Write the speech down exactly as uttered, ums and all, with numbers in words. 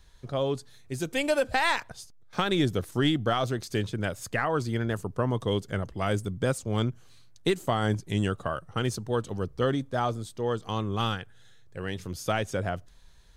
codes is a thing of the past. Honey is the free browser extension that scours the internet for promo codes and applies the best one it finds in your cart. Honey supports over thirty thousand stores online. They range from sites that have